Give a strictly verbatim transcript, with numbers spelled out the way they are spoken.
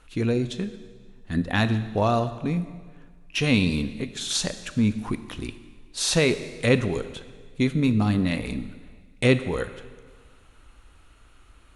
ejaculated, and added wildly, "Jane, accept me quickly. Say Edward. Give me my name. Edward."